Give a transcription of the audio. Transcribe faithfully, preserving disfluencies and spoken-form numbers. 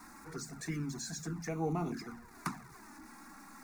as the team's assistant general manager.